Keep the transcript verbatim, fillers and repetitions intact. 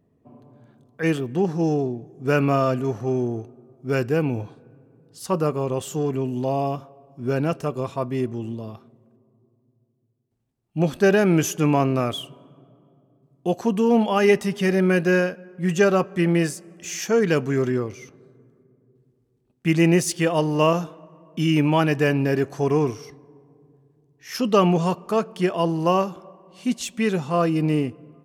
irduhu ve maluhu ve demuh. Sadaka Resulullah ve netaka Habibullah. Muhterem Müslümanlar, okuduğum ayeti kerimede Yüce Rabbimiz şöyle buyuruyor: biliniz ki Allah iman edenleri korur. Şu da muhakkak ki Allah hiçbir haini